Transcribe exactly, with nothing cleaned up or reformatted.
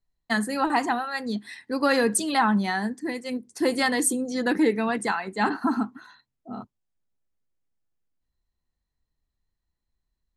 所以我还想问问你，如果有近两年推荐推荐的新剧，都可以跟我讲一讲。嗯。